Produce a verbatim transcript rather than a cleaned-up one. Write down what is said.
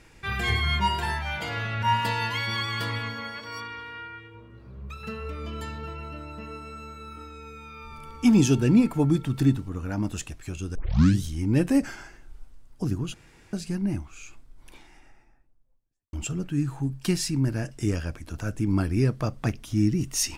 Είναι η ζωντανή εκπομπή του τρίτου προγράμματος και πιο ζωντανή γίνεται οδηγός για νέους. Κονσόλα του ήχου και σήμερα η αγαπητότατη Μαρία Παπακυρίτσι.